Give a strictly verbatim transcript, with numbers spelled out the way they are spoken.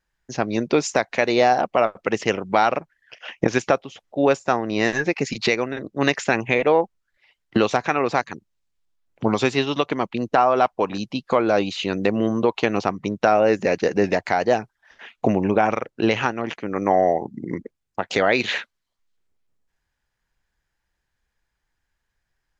pensamiento está creada para preservar ese status quo estadounidense que si llega un, un extranjero, lo sacan o lo sacan. O no sé si eso es lo que me ha pintado la política o la visión de mundo que nos han pintado desde allá, desde acá allá, como un lugar lejano al que uno no, ¿para qué va a ir?